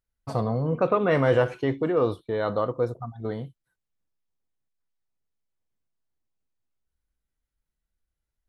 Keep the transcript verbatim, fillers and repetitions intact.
Nossa, eu nunca tomei, mas já fiquei curioso, porque adoro coisa com amendoim.